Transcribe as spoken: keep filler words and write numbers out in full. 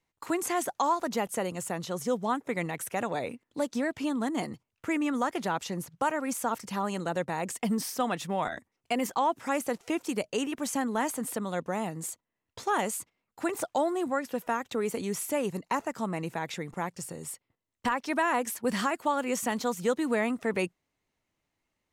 Quince has all the jet-setting essentials you'll want for your next getaway, like European linen, premium luggage options, buttery soft Italian leather bags, and so much more. And is all priced at fifty to eighty percent less than similar brands. Plus, Quince only works with factories that use safe and ethical manufacturing practices. Pack your bags with high-quality essentials you'll be wearing for vacation.